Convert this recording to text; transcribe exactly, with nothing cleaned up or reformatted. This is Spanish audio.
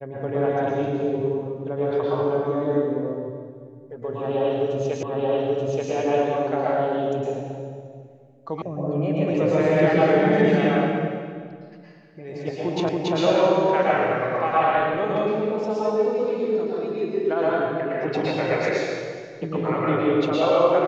A mi colega Charlie, la vieja jaula que ponía ahí noticias, noticias de la época y como entonces me decía, escucha, escúchalo, claro, para no no sabe todo y claro, escucha que es como no escuchalo.